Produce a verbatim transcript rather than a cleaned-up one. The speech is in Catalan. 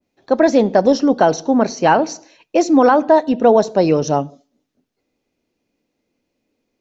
que presenta dos locals comercials, és molt alta i prou espaiosa.